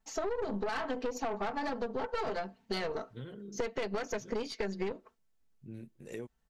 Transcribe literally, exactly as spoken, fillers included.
A versão dublada, quem salvava era a dubladora dela. Hum. Você pegou essas críticas, viu? Eu